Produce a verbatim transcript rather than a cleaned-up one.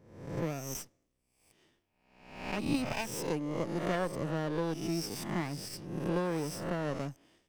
Sing in the God of our Lord Jesus Christ, glorious Father,